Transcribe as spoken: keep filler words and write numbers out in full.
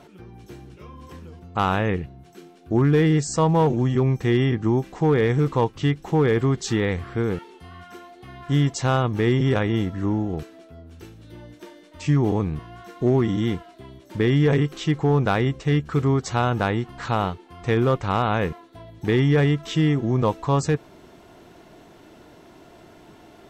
알. 올레이 서머 우용 데이 루 코 에흐 거키 코 에루 지에흐. 이자 메이 아이 루. 듀온. 오이. 메이 아이 키고 나이 테이크 루 자 나이 카. 델러 다 알. 메이 아이 키 우 너커 셋.